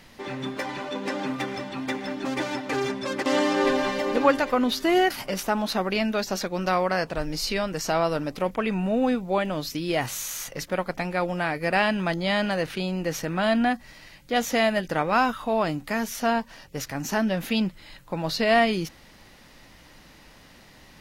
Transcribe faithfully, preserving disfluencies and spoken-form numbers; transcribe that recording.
De vuelta con usted, estamos abriendo esta segunda hora de transmisión de Sábado en Metrópoli. Muy buenos días, espero que tenga una gran mañana de fin de semana, ya sea en el trabajo, en casa, descansando, en fin, como sea. Y